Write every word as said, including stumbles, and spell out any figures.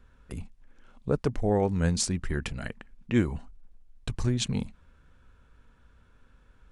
Let the poor old men sleep here tonight. Do, to please me.